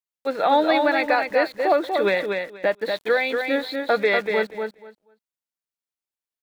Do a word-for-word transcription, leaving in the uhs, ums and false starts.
It was only when I got this close to it that the strangeness of it was